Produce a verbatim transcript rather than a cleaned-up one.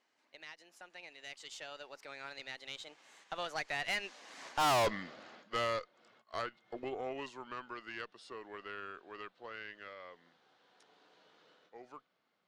imagine something and they actually show that what's going on in the imagination. I've always liked that. And um, the I will always remember the episode where they're where they're playing um, over